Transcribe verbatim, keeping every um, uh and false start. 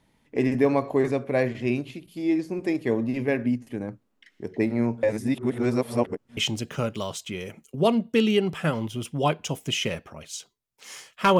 ele deu uma coisa pra gente que eles não têm, que é o livre-arbítrio, né? Eu tenho occurred last year. One billion pounds was wiped off the share price. How